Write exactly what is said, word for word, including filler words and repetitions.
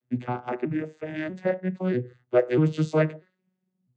I could be a fan technically, but it was just like